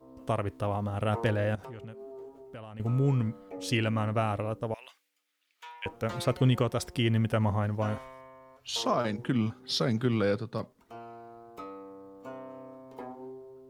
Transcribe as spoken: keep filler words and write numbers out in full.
tarvittavaa määrää pelejä, jos ne pelaa niin kuin mun silmään väärällä tavalla. Että saatko Niko tästä kiinni, mitä mä hain vai? Sain kyllä, sain kyllä ja tota...